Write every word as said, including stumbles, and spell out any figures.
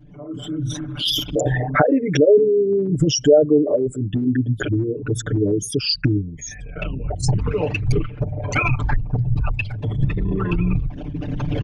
Halte die Clouding-Verstärkung auf, indem du die Klo, das Klaus zerstörst.